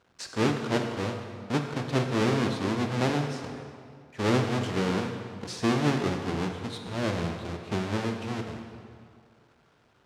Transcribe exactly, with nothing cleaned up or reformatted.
Scrum Conqueror worked contemporaneously with Manasseh. During his reign, the Syrian influence was paramount in the kingdom of Judah.